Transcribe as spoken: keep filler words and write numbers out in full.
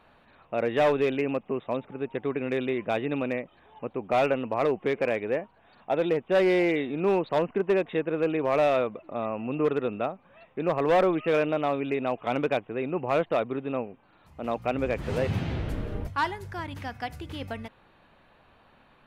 ರಜಾ ಅವಧಿಯಲ್ಲಿ ಮತ್ತು ಸಾಂಸ್ಕೃತಿಕ ಚಟುವಟಿಕೆ ನಡೆಯಲ್ಲಿ ಗಾಜಿನ ಮನೆ ಮತ್ತು ಗಾರ್ಡನ್ ಬಹಳ ಉಪಯೋಗಕಾರಿಯಾಗಿದೆ. ಅದರಲ್ಲಿ ಹೆಚ್ಚಾಗಿ ಇನ್ನೂ ಸಾಂಸ್ಕೃತಿಕ ಕ್ಷೇತ್ರದಲ್ಲಿ ಬಹಳ ಮುಂದುವರೆದ್ರಿಂದ ಇನ್ನೂ ಹಲವಾರು ವಿಷಯಗಳನ್ನು ನಾವು ಇಲ್ಲಿ ನಾವು ಕಾಣಬೇಕಾಗ್ತದೆ. ಇನ್ನೂ ಬಹಳಷ್ಟು ಅಭಿವೃದ್ಧಿ ನಾವು ನಾವು ಕಾಣಬೇಕಾಗ್ತದೆ. ಅಲಂಕಾರಿಕ ಕಟ್ಟಿಗೆ ಬಣ್ಣ